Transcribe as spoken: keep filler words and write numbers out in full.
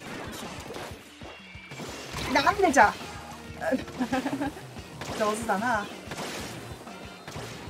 なんでじゃ上手だな。